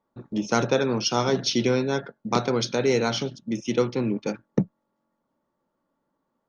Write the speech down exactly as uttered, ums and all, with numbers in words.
Gizartearen osagai txiroenek batek besteari erasoz bizirauten dute.